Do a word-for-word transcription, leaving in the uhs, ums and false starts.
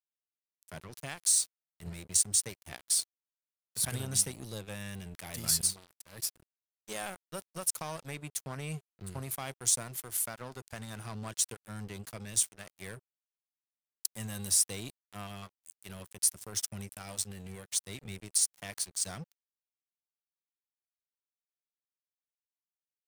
federal tax and maybe some state tax, depending on the state you live in and guidelines. Yeah, let, let's call it maybe twenty, mm. twenty-five percent for federal, depending on how much their earned income is for that year. And then the state, uh, you know, if it's the first twenty thousand in New York State, maybe it's tax exempt.